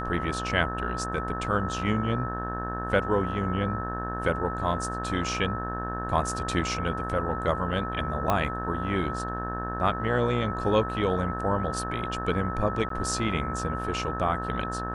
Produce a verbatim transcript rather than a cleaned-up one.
previous chapters that the terms union, federal union, federal constitution, constitution of the federal government, and the like were used, not merely in colloquial informal speech, but in public proceedings and official documents.